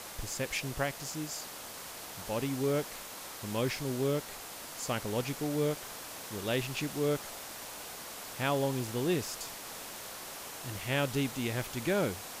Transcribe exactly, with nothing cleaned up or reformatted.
perception practices, body work, emotional work, psychological work, relationship work. How long is the list? And how deep do you have to go?